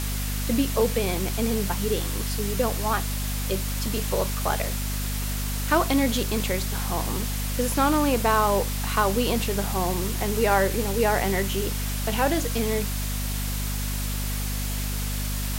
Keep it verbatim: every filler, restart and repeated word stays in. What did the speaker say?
to be open and inviting, so you don't want it to be full of clutter. How energy enters the home, because it's not only about how we enter the home, and we are, you know, we are energy, but how does energy